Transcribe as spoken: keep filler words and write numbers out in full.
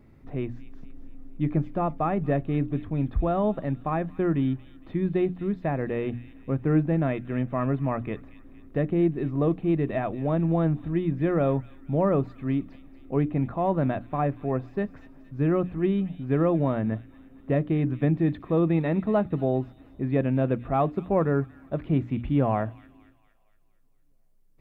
tastes. You can stop by Decades between twelve and five thirty Tuesday through Saturday or Thursday night during Farmers Market. Decades is located at one one three zero Morrow Street, or you can call them at five four six, zero three zero one. Decades Vintage Clothing and Collectibles is yet another proud supporter of K C P R.